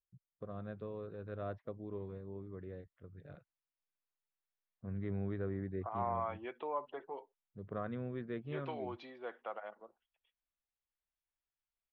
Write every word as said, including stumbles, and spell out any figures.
पुराने तो जैसे राज कपूर हो गए, वो भी बढ़िया एक्टर थे यार। उनकी मूवीज अभी भी देखी है हाँ, मैंने। ये तो अब देखो, जो पुरानी मूवीज देखी है ये तो उनकी। ओजीज एक्टर है।